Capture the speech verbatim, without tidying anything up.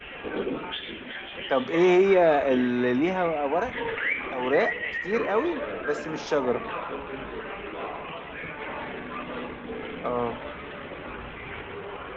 طب ايه هي اللي ليها ورق اوراق كتير قوي بس مش شجرة؟ اه